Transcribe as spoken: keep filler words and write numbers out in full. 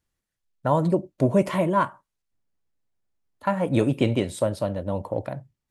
然后又不会太辣，它还有一点点酸酸的那种口感。